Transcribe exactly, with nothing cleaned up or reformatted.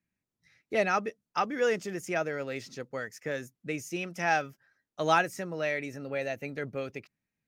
Yeah, and I'll be I'll be really interested to see how their relationship works 'cause they seem to have a lot of similarities in the way that I think they're both ex